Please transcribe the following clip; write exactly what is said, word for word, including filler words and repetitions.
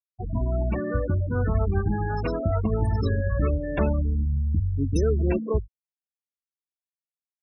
Deus me